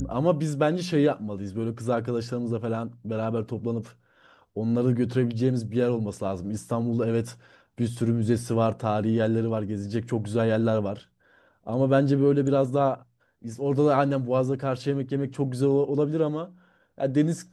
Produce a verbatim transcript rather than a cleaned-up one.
Ama biz bence şey yapmalıyız. Böyle kız arkadaşlarımızla falan beraber toplanıp onları götürebileceğimiz bir yer olması lazım. İstanbul'da evet bir sürü müzesi var, tarihi yerleri var, gezilecek çok güzel yerler var. Ama bence böyle biraz daha biz orada da annem Boğaz'da karşı yemek yemek çok güzel ol- olabilir ama ya deniz